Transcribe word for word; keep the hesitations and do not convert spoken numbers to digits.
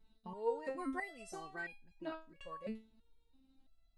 Oh, it were Brayley's all right, McNutt retorted.